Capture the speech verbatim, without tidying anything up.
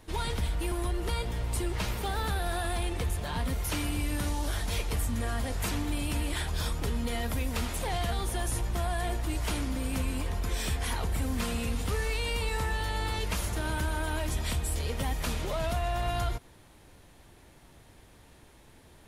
One you were meant to find. It's not up to you, it's not up to me. When everyone tells us what we can be, how can we rewrite the stars? Say that the world